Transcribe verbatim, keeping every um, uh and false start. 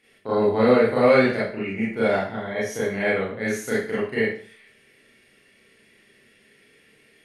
O juego el juego del Capulinito, ajá, ese mero, ese creo que